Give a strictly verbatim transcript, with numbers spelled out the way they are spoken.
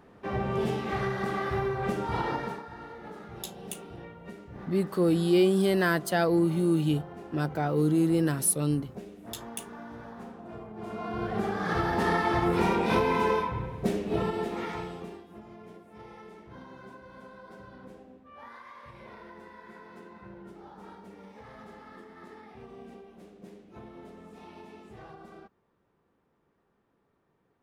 Biko yie ihe na-acha uhie uhie maka oriri na Sọnde.